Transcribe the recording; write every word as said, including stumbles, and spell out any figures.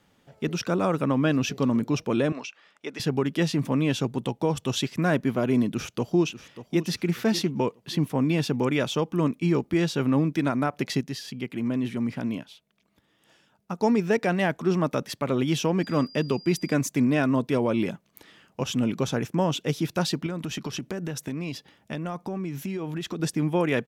Για τους καλά οργανωμένους οικονομικούς πολέμους, για τις εμπορικές συμφωνίες όπου το κόστος συχνά επιβαρύνει τους φτωχούς, για τις κρυφές συμπο... συμφωνίες εμπορίας όπλων οι οποίες ευνοούν την ανάπτυξη της συγκεκριμένης βιομηχανίας. Ακόμη δέκα νέα κρούσματα της παραλλαγής Όμικρον εντοπίστηκαν στη Νέα Νότια Ουαλία. Ο συνολικός αριθμός έχει φτάσει πλέον τους είκοσι πέντε ασθενείς, ενώ ακόμη δύο βρίσκονται στην Βόρεια